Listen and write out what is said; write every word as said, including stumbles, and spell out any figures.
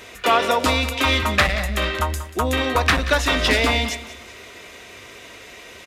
'Cause a wicked man, ooh, what took us in chains.